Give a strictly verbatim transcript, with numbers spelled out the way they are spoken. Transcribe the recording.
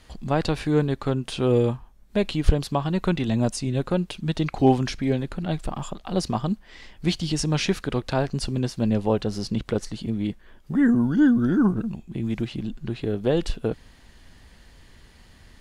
weiterführen, ihr könnt äh, mehr Keyframes machen, ihr könnt die länger ziehen, ihr könnt mit den Kurven spielen, ihr könnt einfach alles machen. Wichtig ist immer Shift gedrückt halten, zumindest wenn ihr wollt, dass es nicht plötzlich irgendwie irgendwie durch die, durch die Welt äh,